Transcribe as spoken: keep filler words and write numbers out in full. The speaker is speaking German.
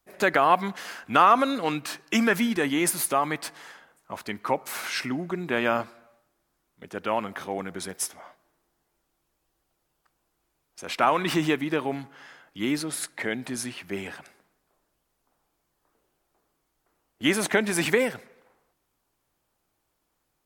Gaben nahmen und immer wieder Jesus damit auf den Kopf schlugen, der ja mit der Dornenkrone besetzt war. Das Erstaunliche hier wiederum, Jesus könnte sich wehren. Jesus könnte sich wehren.